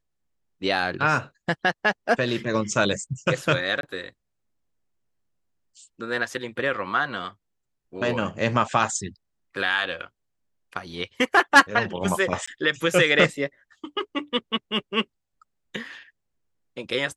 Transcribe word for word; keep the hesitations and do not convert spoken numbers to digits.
Diablos. Ah, Felipe González. Qué suerte. ¿Dónde nació el Imperio Romano? Uy, Bueno, es más fácil. claro. Fallé. Era un Le poco más puse, fácil. le puse Grecia. ¿En qué año